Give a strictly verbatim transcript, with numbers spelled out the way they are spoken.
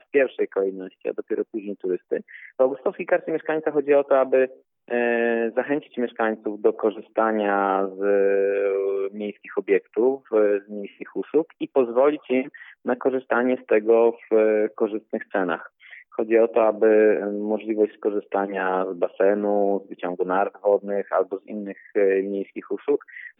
w pierwszej kolejności, a dopiero później turysty. W Augustowskiej Karcie Mieszkańca chodzi o to, aby e, zachęcić mieszkańców do korzystania z e, miejskich obiektów, e, z miejskich usług i pozwolić im na korzystanie z tego w e, korzystnych cenach. Chodzi o to, aby możliwość skorzystania z basenu, z wyciągu nart wodnych albo z innych e, miejskich usług